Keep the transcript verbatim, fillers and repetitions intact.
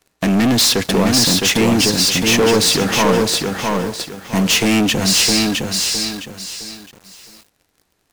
and minister to us and change us and show us your heart and change us.